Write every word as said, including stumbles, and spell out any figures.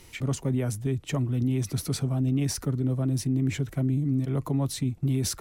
Rozkład jazdy ciągle nie jest dostosowany, nie jest skoordynowany z innymi środkami lokomocji, nie jest